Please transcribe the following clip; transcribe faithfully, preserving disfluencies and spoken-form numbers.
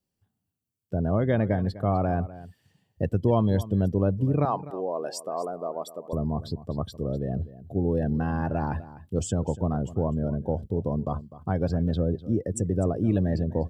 tänne oikeudenkäynniskaareen, että tuomioistuimen tulee viran puolesta alentaa vastapuolen maksettavaksi tulevien kulujen määrää, jos se on kokonaisuus huomioiden kohtuutonta. Aikaisemmin se oli, että se pitää olla ilmeisen kohtuutonta.